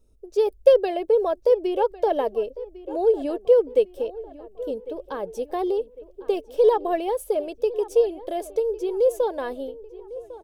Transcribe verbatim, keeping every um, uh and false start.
ଯେତେବେଳେ ବି ମତେ ବିରକ୍ତ ଲାଗେ, ମୁଁ ୟୁଟ୍ୟୁବ୍ ଦେଖେ, କିନ୍ତୁ ଆଜିକାଲି ଦେଖିଲା ଭଳିଆ ସେମିତି କିଛି ଇଣ୍ଟରେଷ୍ଟିଂ ଜିନିଷ ନାହିଁ ।